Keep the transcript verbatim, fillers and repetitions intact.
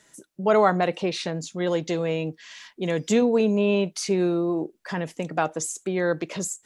what are our medications really doing? You know, do we need to kind of think about the spear? Because